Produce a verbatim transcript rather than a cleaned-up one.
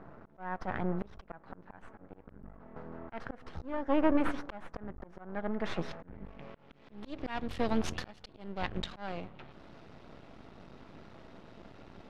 Werte ein wichtiger Kompass im Leben. Er trifft hier regelmäßig Gäste mit besonderen Geschichten. Wie bleiben Führungskräfte ihren Werten treu?